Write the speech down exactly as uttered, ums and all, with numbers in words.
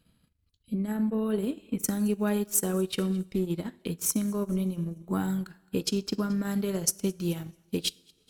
Enamboole esangibwayo ekisaawe ky'omupiira ekisinga obunene mu ggwanga ekiyitibwa Mandela Stadium